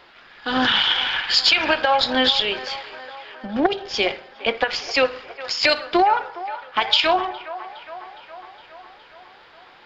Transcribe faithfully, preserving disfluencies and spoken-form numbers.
С чем вы должны жить? Будьте — это все, все то, о чем